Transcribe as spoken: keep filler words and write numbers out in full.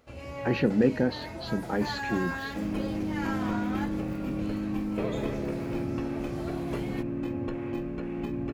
I shall make us some ice cubes.